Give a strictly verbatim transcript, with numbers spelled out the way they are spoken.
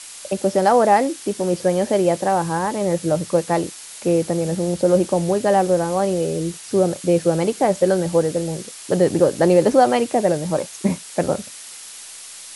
En cuestión laboral, tipo, mi sueño sería trabajar en el zoológico de Cali, que también es un zoológico muy galardonado a nivel Sudam- de Sudamérica, es de los mejores del mundo. Bueno, digo, a nivel de Sudamérica es de los mejores, perdón.